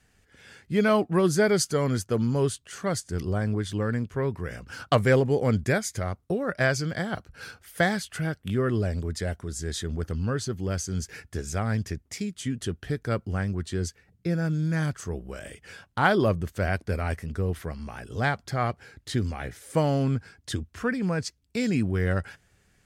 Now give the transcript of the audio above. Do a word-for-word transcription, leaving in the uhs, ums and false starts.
You know, Rosetta Stone is the most trusted language learning program, available on desktop or as an app. Fast-track your language acquisition with immersive lessons designed to teach you to pick up languages in a natural way. I love the fact that I can go from my laptop to my phone to pretty much anywhere